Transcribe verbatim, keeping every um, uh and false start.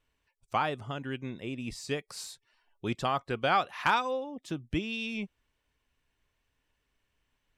five hundred eighty-six, we talked about how to be